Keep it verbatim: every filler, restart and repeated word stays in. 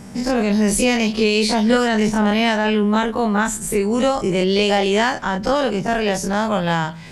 Esto lo que nos decían es que ellas logran de esta manera darle un marco más seguro y de legalidad a todo lo que está relacionado con la